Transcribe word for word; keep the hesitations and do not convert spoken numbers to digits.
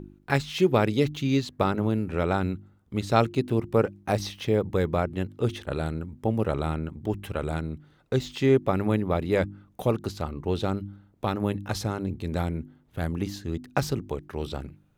اَسہِ چھِ واریاہ چیٖز پانہٕ ؤنۍ رَلان مِثال کے طور پر اَسہِ چھِ بٲے بارنٮ۪ن أچھ رَلان بُمہٕ رَلان بُتھ رَلان أسۍ چھِ پانہٕ ؤنۍ واریاہ خۄلقہٕ سان روزان پانہٕ ؤنۍ اَسان گِنٛدان فیملی سۭتۍ اَصٕل پٲٹھۍ روزان۔